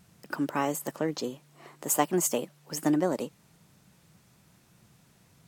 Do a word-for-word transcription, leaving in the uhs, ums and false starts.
comprised the clergy. The second estate was the nobility.